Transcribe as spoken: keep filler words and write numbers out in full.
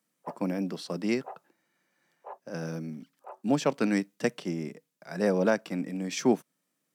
يكون عنده صديق مو شرط إنه يتكي عليه، ولكن إنه يشوف